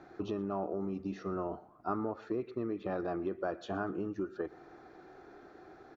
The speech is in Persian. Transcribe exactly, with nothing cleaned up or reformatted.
اوج ناامیدیشونو، اما فکر نمی‌کردم یه بچه هم اینجور فکر